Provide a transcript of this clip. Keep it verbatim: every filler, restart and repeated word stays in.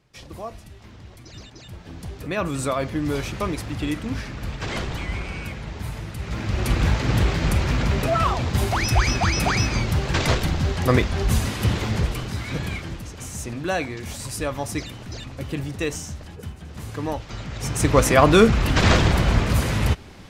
Droite. Merde, vous auriez pu me, je sais pas, m'expliquer les touches. Non mais... C'est une blague, je suis censé avancer à quelle vitesse? Comment? C'est quoi, c'est R deux?